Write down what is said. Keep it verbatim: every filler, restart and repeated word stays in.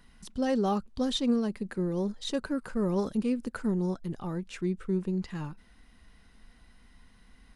Splylock, blushing like a girl, shook her curl and gave the colonel an arch, reproving tap.